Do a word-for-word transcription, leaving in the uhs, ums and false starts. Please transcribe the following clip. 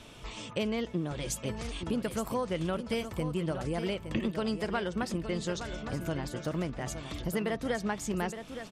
en el noreste. Viento flojo del norte tendiendo a variable con intervalos más intensos en zonas de tormentas. Las temperaturas máximas